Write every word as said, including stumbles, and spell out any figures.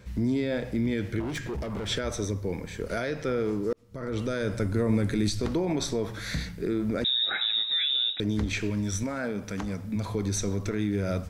не имеют привычку обращаться за помощью. А это порождает огромное количество домыслов. Они ничего не знают, они находятся в отрыве от